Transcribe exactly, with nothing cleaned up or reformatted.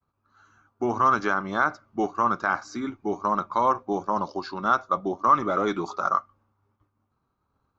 بحران جمعیت، بحران تحصیل، بحران کار، بحران خشونت و بحرانی برای دختران.